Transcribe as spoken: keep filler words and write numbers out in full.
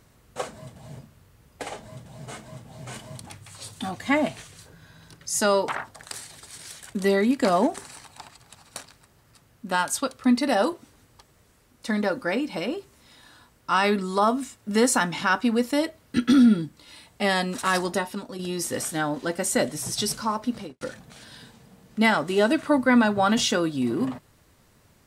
Okay, so there you go. That's what printed out. Turned out great, hey? I love this. I'm happy with it. And I will definitely use this. Now, like I said, this is just copy paper. Now, the other program I want to show you